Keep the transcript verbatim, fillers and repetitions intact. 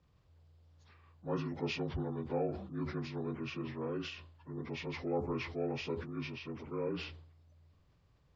Mais educação fundamental, mil quinhentos e noventa e seis reais. Alimentação escolar para a escola, sete mil e sessenta reais.